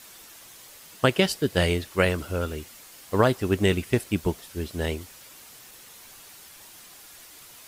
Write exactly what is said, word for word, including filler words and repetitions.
My guest today is Graham Hurley, a writer with nearly fifty books to his name.